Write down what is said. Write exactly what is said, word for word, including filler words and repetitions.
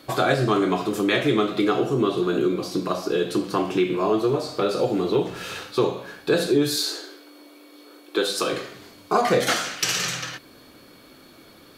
auf der Eisenbahn gemacht und von Märklin waren die Dinger auch immer so, wenn irgendwas zum, Bas äh, zum Zusammenkleben war und sowas, war das auch immer so. So, das ist das Zeug. Okay.